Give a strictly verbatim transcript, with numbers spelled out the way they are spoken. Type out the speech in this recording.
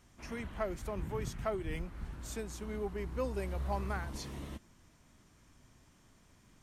Tree post on voice coding, since we will be building upon that.